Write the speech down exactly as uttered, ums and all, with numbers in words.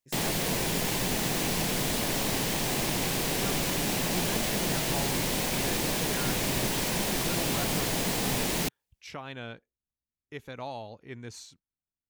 China, if at all, in this